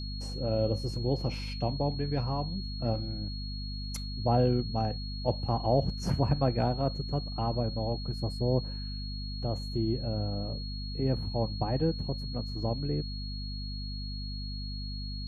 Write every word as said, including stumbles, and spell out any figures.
äh, das ist ein großer Stammbaum, den wir haben, ähm, weil mein Opa auch zweimal geheiratet hat, aber in Marokko ist das so, dass die äh, Ehefrauen beide trotzdem dann zusammenleben.